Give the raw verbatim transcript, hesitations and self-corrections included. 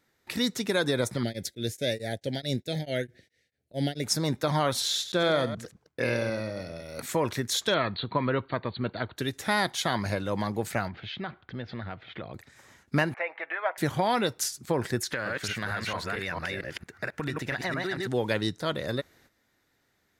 kritiker av det resonemanget skulle säga att om man inte har, om man liksom inte har stöd, eh, folkligt stöd, så kommer det uppfattas som ett auktoritärt samhälle om man går fram för snabbt med sådana här förslag. Men tänker du att vi har ett folkligt stöd för sådana här saker? Politikerna ändå inte vågar vidta det, eller?